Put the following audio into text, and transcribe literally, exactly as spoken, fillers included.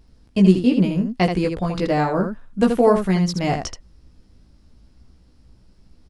In the evening, at the appointed hour, the four friends met.